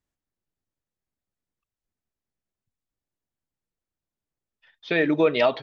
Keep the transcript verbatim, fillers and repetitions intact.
所以如果你要